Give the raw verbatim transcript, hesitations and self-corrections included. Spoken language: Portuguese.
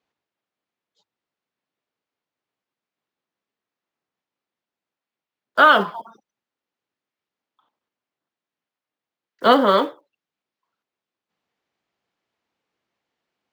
Hã. Aham.